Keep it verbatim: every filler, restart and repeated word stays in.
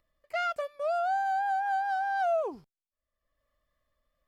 Gotta move.